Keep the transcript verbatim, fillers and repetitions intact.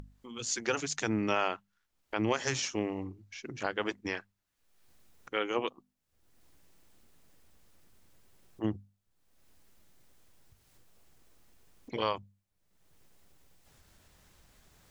بس الجرافيكس كان كان وحش ومش مش عجبتني يعني. كان عجب- مم. اه